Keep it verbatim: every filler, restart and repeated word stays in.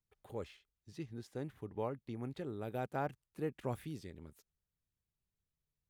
خوش زِ ہندوستٲنۍ فٹ بال ٹیمن چھےٚ لگاتار ترٛےٚ ٹرافی زینِمژٕ۔